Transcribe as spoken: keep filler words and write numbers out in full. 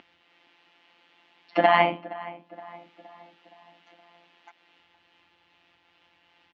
drei, drei, drei, drei, drei, drei.